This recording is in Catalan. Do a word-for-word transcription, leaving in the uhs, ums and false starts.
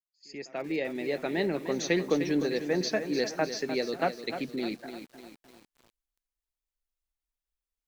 S'hi establia immediatament el Consell Conjunt de Defensa i l'Estat seria dotat d'equip militar.